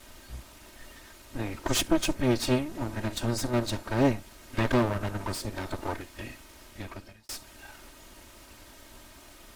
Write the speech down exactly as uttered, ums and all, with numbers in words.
네, 구십팔 초 페이지 오늘은 전승환 작가의 내가 원하는 것을 나도 모를 때 읽어드렸습니다.